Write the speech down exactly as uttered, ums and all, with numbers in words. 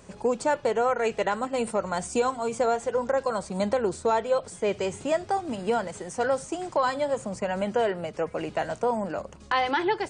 Escucha, pero reiteramos la información. Hoy se va a hacer un reconocimiento al usuario, setecientos millones en solo cinco años de funcionamiento del Metropolitano. Todo un logro. Además, lo que